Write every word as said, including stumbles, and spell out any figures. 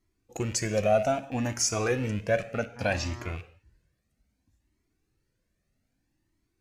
Considerada una excel·lent intèrpret tràgica.